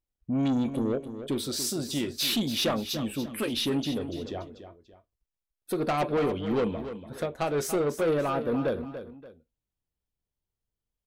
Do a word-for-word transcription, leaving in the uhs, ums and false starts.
米国就是世界气象技术最先进的国家，这个大家不会有疑问嘛？它的设备啦等等，